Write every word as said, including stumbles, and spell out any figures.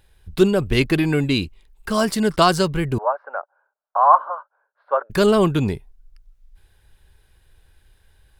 తున్న bakery నుండి కాల్చిన తాజా బ్రెడ్ వాసన ఆహా స్వర్గంలా ఉంటుంది.